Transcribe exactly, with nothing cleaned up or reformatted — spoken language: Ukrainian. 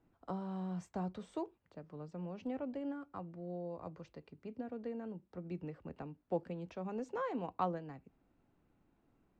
а, статусу. Це була заможня родина або, або ж таки бідна родина. Ну, про бідних ми там поки нічого не знаємо, але навіть